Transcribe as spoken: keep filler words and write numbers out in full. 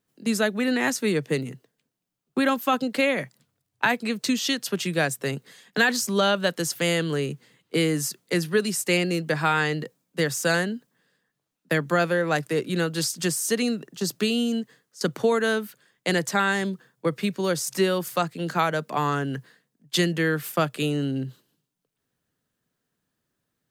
He's like, we didn't ask for your opinion. We don't fucking care. I can give two shits what you guys think. And I just love that this family is is really standing behind their son, their brother, like, the, you know, just, just sitting, just being supportive in a time where people are still fucking caught up on gender fucking